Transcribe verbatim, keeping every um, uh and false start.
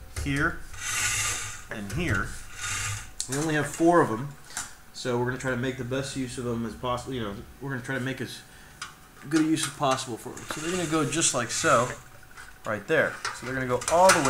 here, and here. We only have four of them, so we're going to try to make the best use of them as possible. You know, we're going to try to make as good a use as possible for them. So they're going to go just like so, right there. So they're going to go all the way